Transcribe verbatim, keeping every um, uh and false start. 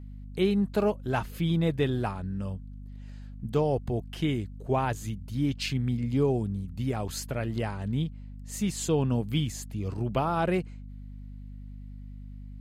entro la fine dell'anno, dopo che quasi dieci milioni di australiani si sono visti rubare